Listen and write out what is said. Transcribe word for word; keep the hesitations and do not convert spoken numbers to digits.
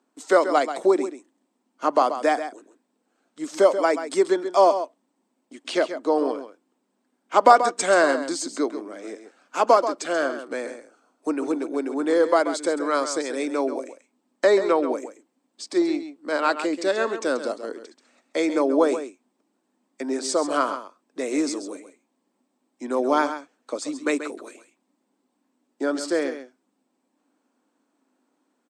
You felt like quitting. How about that one? You felt like giving up. You kept going. How about the time? This is a good one right here. How about the times, man, when the, when the, when the, when everybody was standing around saying, ain't no way. Ain't no way. Steve, man, I can't tell you how many times I've heard this. Ain't no way. And then somehow there is a way. You know why? Because he make a way. You understand?